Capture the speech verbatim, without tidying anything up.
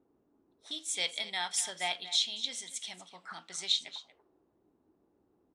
Heats it enough so that it changes its chemical composition.